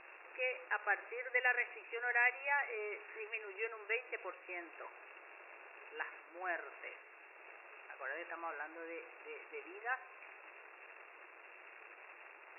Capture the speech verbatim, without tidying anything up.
que a partir de la restricción horaria eh, disminuyó en un veinte por ciento las muertes. Acuérdense que estamos hablando de, de, de vidas